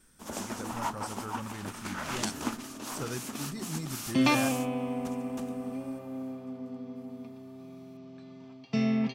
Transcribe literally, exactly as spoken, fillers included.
to get that point across that they're going to be in a feud. Yeah. So they, they didn't need to do that.